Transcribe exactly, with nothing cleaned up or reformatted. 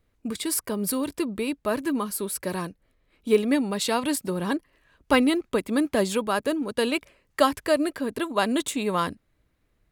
بہٕ چھس کمزور تہٕ بے پردٕ محسوس کران ییٚلہ مےٚ مشاورس دوران پننین پٔتمین تجرباتن متعلق کتھ کرنہٕ خٲطرٕ وننہٕ چھ یوان۔